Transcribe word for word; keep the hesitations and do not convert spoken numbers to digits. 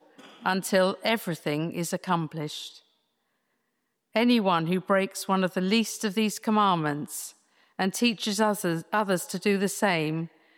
until everything is accomplished. Anyone who breaks one of the least of these commandments and teaches others, others to do the same